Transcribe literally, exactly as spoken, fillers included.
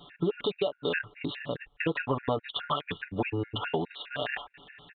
Look to get there, he said. Look at one month's time if wind holds fair.